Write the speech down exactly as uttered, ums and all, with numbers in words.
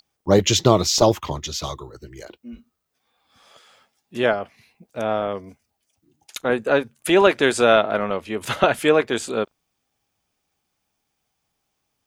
right? Just not a self-conscious algorithm yet. Yeah. Um, I, I feel like there's a, I don't know if you have, I feel like there's a